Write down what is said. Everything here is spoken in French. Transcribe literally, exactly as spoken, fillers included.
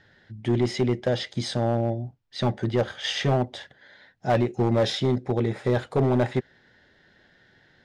de laisser les tâches qui sont, si on peut dire, chiantes, aller aux machines pour les faire comme on a fait